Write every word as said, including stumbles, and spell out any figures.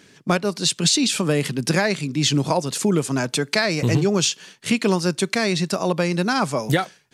Maar dat is precies vanwege de dreiging die ze nog altijd voelen vanuit Turkije. Mm-hmm. En jongens, Griekenland en Turkije zitten allebei in de NAVO. Ja.